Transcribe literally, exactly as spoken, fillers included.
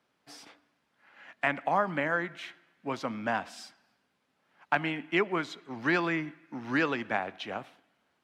And our marriage was a mess. I mean, it was really, really bad, Jeff.